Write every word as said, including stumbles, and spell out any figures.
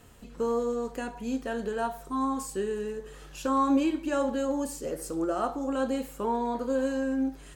Capitale de la France, cent mille piards de roussel sont là pour la défendre.